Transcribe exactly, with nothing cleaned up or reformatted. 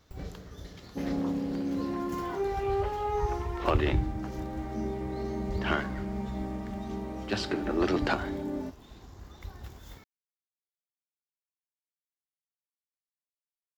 Claudine, time. Just give it a little time.